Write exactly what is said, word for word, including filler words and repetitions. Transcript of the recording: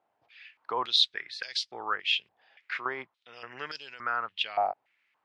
go to space, exploration, create an unlimited amount of jobs